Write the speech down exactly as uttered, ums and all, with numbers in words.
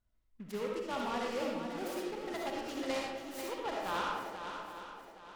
ஜோதிகா மாலையை சீக்கிரத்துல கட்டிட்டீங்களே, சூப்பர்க்கா.